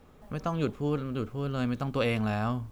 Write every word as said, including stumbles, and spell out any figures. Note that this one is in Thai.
ไม่ต้องหยุดพูดหยุดพูดเลยไม่ต้องตัวเองแล้ว